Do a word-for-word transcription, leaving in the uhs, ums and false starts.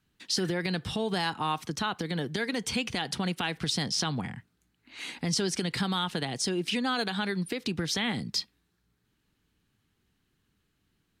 So they're going to pull that off the top. They're going to, they're going to take that twenty-five percent somewhere. And so it's going to come off of that. So if you're not at one hundred fifty percent,